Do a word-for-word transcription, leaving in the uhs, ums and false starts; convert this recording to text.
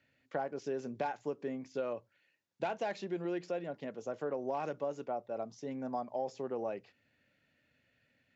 practices and bat flipping. So that's actually been really exciting on campus. I've heard a lot of buzz about that. I'm seeing them on all sort of like